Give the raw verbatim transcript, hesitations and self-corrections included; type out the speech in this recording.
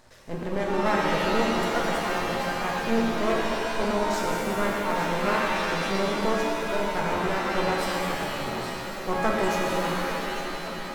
En primer lugar, definimos lo que es por cómo se activan para lograr los médicos o para hablar de las operaciones. Por tanto, es un